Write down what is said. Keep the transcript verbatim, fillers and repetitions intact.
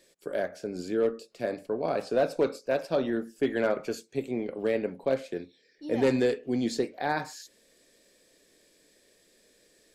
for x and zero to ten for y. So that's what's that's how you're figuring out, just picking a random question. Yeah. And then the when you say ask